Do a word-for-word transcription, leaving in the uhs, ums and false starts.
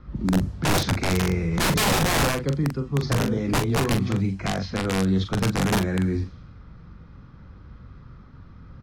penso che hai capito, forse sarebbe meglio che giudicassero gli ascoltatori magari